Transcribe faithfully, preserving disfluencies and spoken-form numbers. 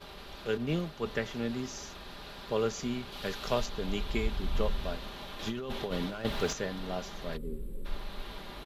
A new protectionist policy has caused the Nikkei to drop by zero point nine percent last Friday.